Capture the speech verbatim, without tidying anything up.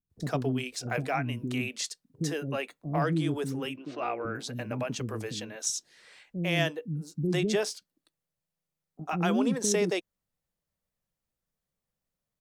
couple weeks, I've gotten engaged to like argue with Leighton Flowers and a bunch of provisionists. And they just, I won't even say they